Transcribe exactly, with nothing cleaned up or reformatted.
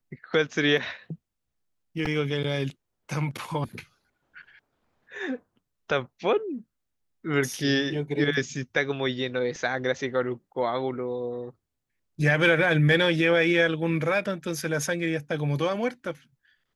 ¿Cuál sería? Yo digo que era el tampón. ¿Tampón? Sí, yo Porque creo. si está como lleno de sangre, así con un coágulo. Ya, pero al menos lleva ahí algún rato, entonces la sangre ya está como toda muerta.